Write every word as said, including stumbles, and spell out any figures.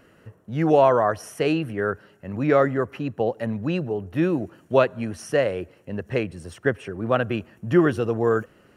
You are our Savior, and we are your people, and we will do what you say in the pages of Scripture. We want to be doers of the Word